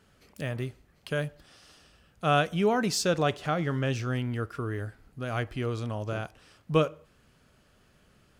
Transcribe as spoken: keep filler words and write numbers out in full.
Andy, okay. Uh, you already said like how you're measuring your career, the I P Os and all that, but